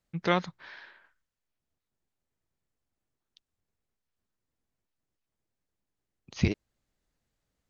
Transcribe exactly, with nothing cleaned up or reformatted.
un trato. Sí,